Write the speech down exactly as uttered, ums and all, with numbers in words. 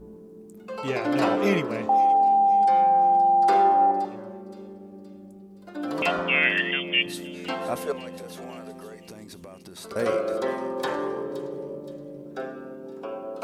Yeah, no, anyway. I feel like that's one of the great things about this state.